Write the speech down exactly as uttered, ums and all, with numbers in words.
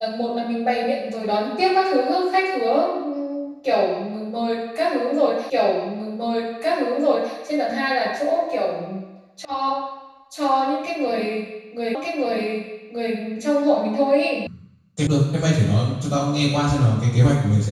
Tầng một là mình bày biện rồi đón tiếp các thứ, khách hứa kiểu mời các thứ rồi, kiểu mời các thứ rồi. Trên tầng hai là chỗ kiểu cho cho những cái người người cái người người trong hội mình thôi ý. Được, thế mày thử nói cho tao nghe qua xem nào cái kế hoạch của mình sẽ